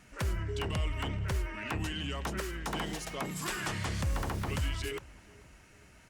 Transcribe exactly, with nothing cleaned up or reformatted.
J Balvin, Willie Williams, Kingston, Position.